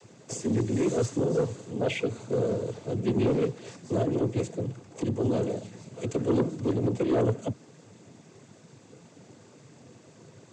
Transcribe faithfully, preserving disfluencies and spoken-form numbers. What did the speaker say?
легли в основу наших э, обвинений на Европейском трибунале. Это были, были материалы